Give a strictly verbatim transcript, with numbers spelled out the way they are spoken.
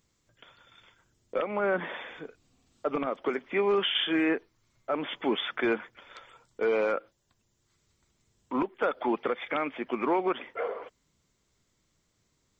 Am adunat colectivul și am spus că uh, lupta cu traficanții cu droguri